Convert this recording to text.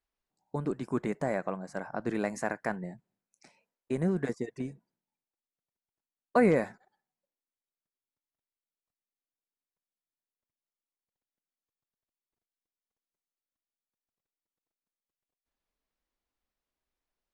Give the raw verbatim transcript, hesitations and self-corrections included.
untuk dikudeta ya kalau nggak salah atau dilengsarkan ya. Ini udah jadi. Oh iya,